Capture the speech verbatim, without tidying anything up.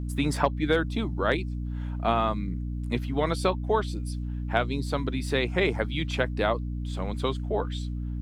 things help you there too, right? Um, if you want to sell courses, having somebody say, hey, have you checked out so-and-so's course?